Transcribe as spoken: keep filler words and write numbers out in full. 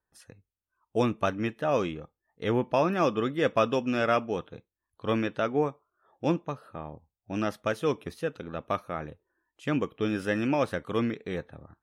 Он подметал ее и выполнял другие подобные работы. Кроме того, он пахал. У нас в поселке все тогда пахали, чем бы кто ни занимался, кроме этого.